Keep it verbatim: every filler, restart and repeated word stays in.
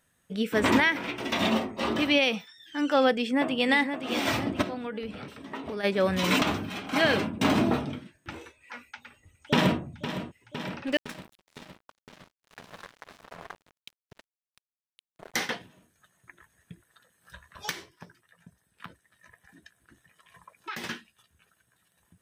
Gifasna. Bibi, uncle what is not again? Not again. Nothing more do we? Pull I John. Go.